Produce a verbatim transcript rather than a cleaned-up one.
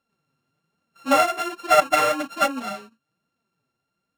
Moving to a van chimney.